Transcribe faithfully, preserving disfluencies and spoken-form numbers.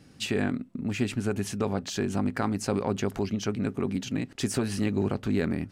Musieliśmy zadecydować, czy zamykamy cały oddział położniczo-ginekologiczny, czy coś z niego uratujemy.